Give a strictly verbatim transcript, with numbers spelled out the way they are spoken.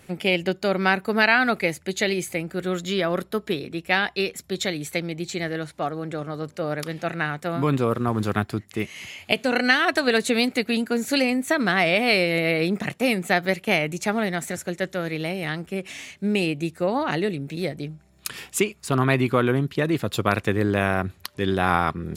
Anche il dottor Marco Marano, che è specialista in chirurgia ortopedica e specialista in medicina dello sport. Buongiorno dottore, bentornato. Buongiorno, buongiorno a tutti. È tornato velocemente qui in consulenza, ma è in partenza perché, diciamolo ai nostri ascoltatori, lei è anche medico alle Olimpiadi. Sì, sono medico alle Olimpiadi, faccio parte del, della